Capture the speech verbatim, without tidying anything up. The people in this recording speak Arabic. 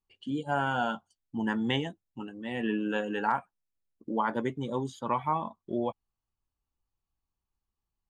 فيها منمية منمية لل- للعقل، وعجبتني قوي الصراحة.